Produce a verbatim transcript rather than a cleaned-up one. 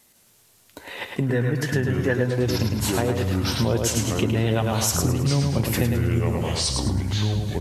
In der mittelniederländischen Zeit schmolzen die Genera Maskulinum und Femininum.